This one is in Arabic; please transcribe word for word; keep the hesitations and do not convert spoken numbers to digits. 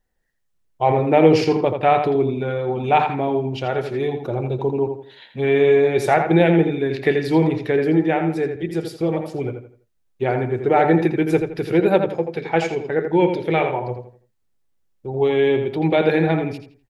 وعملنا له الشوربه بتاعته وال- واللحمه ومش عارف ايه والكلام ده كله. إيه، ساعات بنعمل الكاليزوني. الكاليزوني دي عامله زي البيتزا بس بتبقى مقفوله. يعني بتبقى عجينه البيتزا بتفردها، بتحط الحشو والحاجات جوه، بتقفلها على بعضها، وبتقوم بقى دهنها من